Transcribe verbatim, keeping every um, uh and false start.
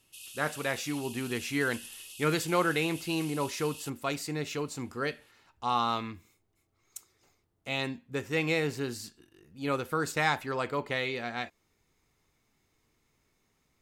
That's what S U will do this year. And, you know, this Notre Dame team, you know, showed some feistiness, showed some grit. Um, and the thing is, is, you know, the first half, you're like, okay, I,